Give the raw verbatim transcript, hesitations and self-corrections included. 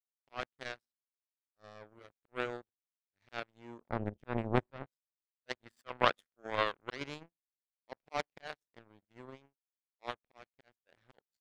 podcast. Uh, we are thrilled to have you on the journey with us. Thank you so much for rating our podcast and reviewing our podcast. That helps